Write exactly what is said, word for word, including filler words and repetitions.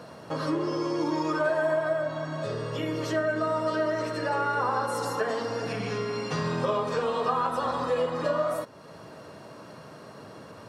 Chmury i zielonych tras wstęgi doprowadzą mnie prosto.